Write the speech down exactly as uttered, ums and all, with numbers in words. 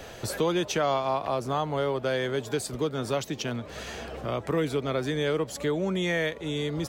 stoljeća, a, a znamo evo da je već deset godina zaštićen a, proizvod na razini Europske unije i mislim